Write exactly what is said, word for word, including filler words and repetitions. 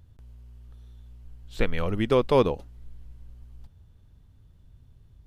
Se me olvidó todo.